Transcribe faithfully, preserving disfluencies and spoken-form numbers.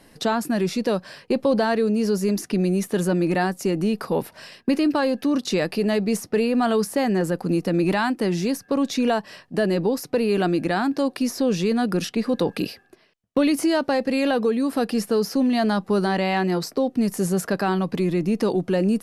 Časna rešitev je poudaril nizozemski minister za migracije Dijkhoff, medtem pa je Turčija, ki naj bi sprejemala vse nezakonite migrante, že sporočila, da ne bo sprejela migrantov, ki so že na grških otokih. Policija pa je prijela goljufa, ki sta osumljena ponarejanja vstopnic za skakalno prireditev v Planici